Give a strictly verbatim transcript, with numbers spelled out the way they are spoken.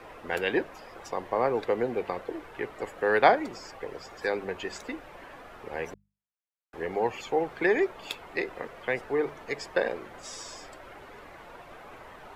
Manolite, ça ressemble pas mal aux communes de tantôt. Gift of Paradise, Celestial Majesty, Remorseful Cleric et un Tranquil Expanse.